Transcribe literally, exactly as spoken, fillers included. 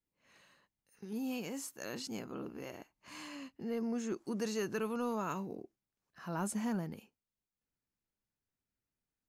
Mně je strašně blbě. Nemůžu udržet rovnováhu. Hlas Heleny.